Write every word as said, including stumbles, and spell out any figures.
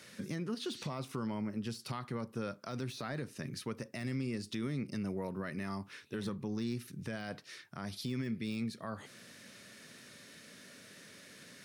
And let's just pause for a moment and just talk about the other side of things, what the enemy is doing in the world right now. There's a belief that uh, human beings are